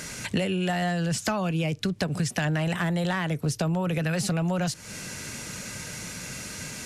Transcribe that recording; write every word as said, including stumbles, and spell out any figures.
la, la, la storia e tutta questa anelare questo amore che deve essere un amore